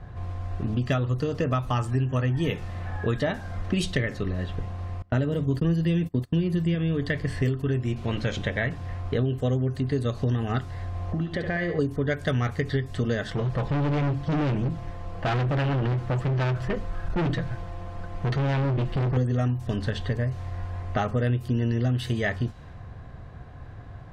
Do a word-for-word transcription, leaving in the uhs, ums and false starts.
বিকাল হতে হতে বা পাঁচ দিন পরে গিয়ে ওইটা তিরিশ টাকায় চলে আসবে। তাহলে পরে প্রথমে যদি আমি প্রথমেই যদি আমি ওইটাকে সেল করে দিই পঞ্চাশ টাকায় এবং পরবর্তীতে যখন আমার কুড়ি টাকায় ওই প্রোডাক্টটা মার্কেট রেট চলে আসলো তখন যদি আমি কিনে নিই তাহলে পরে আমার নেট প্রফিট দাঁড়াচ্ছে কুড়ি টাকা। প্রথমে আমি বিক্রি করে দিলাম পঞ্চাশ টাকায়, তারপরে আমি কিনে নিলাম সেই একই